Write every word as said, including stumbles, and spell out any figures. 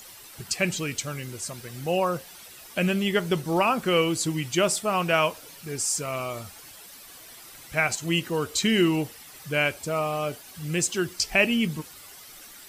potentially turn into something more. And then you have the Broncos, who we just found out this uh, past week or two that uh, Mister Teddy